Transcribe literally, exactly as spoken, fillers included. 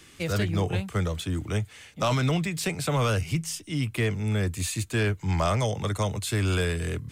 Efter jul, nå at pynte op til jul, ikke? Nå, ja. Men nogle af de ting, som har været hits igennem de sidste mange år, når det kommer til øh,